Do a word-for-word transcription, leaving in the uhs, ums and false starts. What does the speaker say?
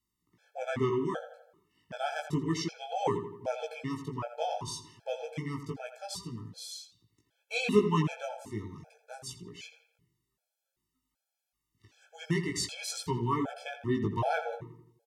When I go to work, and I have to worship the Lord by looking after my boss, by looking after my customers, even when I don't feel like it, that's worship. We make excuses for why we can't read the Bible.